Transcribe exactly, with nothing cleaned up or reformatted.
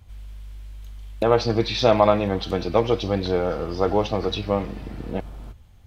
Ja właśnie wyciszyłem, ale nie wiem, czy będzie dobrze, czy będzie za głośno, za cicho. Nie.